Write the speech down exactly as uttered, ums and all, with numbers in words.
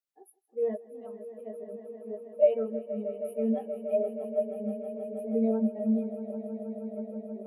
divertido, pero lo que me emociona es levantarme